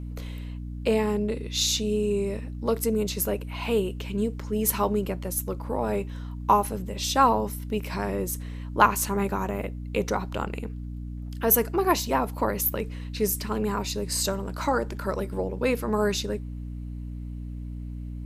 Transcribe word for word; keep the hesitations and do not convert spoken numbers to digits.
And she looked at me and she's like, hey, can you please help me get this LaCroix off of this shelf, because last time I got it, it dropped on me. I was like, oh my gosh, yeah, of course. Like, she's telling me how she like stood on the cart, the cart like rolled away from her. She like